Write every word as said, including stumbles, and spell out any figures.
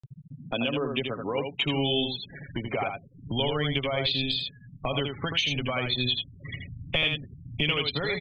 a number of different rope tools. We've got lowering devices, other friction devices. And, you know, it's very